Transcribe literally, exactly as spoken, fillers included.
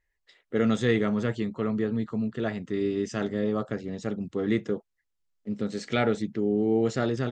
Pero no sé, digamos, aquí en Colombia es muy común que la gente salga de vacaciones a algún pueblito. Entonces, claro, si tú sales a